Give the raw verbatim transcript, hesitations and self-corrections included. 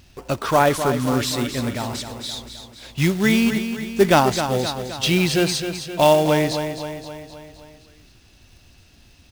a cry for mercy in the Gospels. You read the Gospels, Jesus always